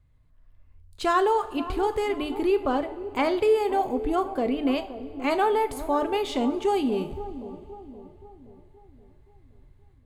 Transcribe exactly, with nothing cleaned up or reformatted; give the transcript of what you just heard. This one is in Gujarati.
ચાલો ઇઠ્યોતેર ડિગ્રી પર એલડીએનો ઉપયોગ કરીને એનોલેટ્સ ફોર્મેશન જોઈએ.